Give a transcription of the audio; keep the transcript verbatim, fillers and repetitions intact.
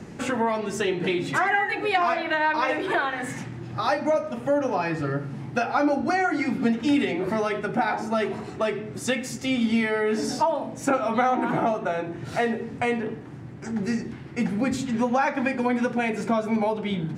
I'm sure we're on the same page. I don't think we are either, I'm I, gonna be honest. I brought the fertilizer that I'm aware you've been eating for like the past like like sixty years. Oh. So around about then. And and the, it, which the lack of it going to the plants is causing them all to be